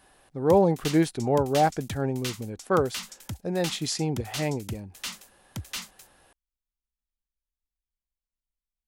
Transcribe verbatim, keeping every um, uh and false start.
The rolling produced a more rapid turning movement at first, and then she seemed to hang again.